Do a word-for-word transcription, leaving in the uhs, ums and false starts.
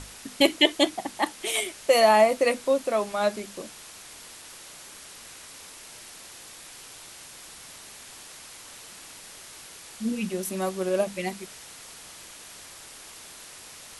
Te da estrés postraumático. Uy, yo sí me acuerdo de las penas que...